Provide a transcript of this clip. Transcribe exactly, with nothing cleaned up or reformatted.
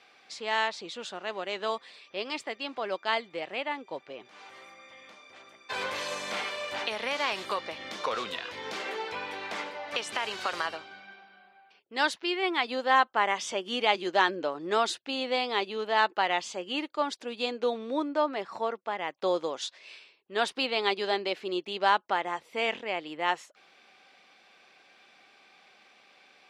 Y Suso Reboredo en este tiempo local de Herrera en COPE. Herrera en COPE. Coruña. Estar informado. Nos piden ayuda para seguir ayudando, nos piden ayuda para seguir construyendo un mundo mejor para todos. Nos piden ayuda en definitiva para hacer realidad